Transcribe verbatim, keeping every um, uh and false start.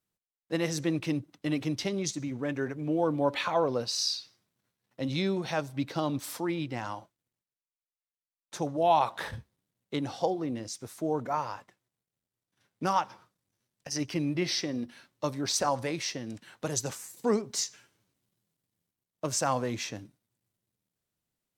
then it has been, con- and it continues to be rendered more and more powerless. And you have become free now to walk in holiness before God, not as a condition of your salvation, but as the fruit of salvation.